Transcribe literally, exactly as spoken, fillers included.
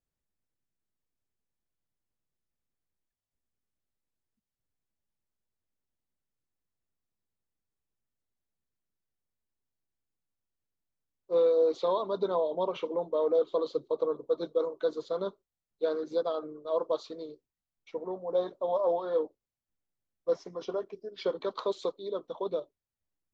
آه، سواء مدني او عماره شغلهم بقى قليل خالص الفتره اللي فاتت، بقى لهم كذا سنه، يعني زياده عن اربع سنين. شغلهم قليل او او او بس المشاريع كتير شركات خاصه تقيله بتاخدها.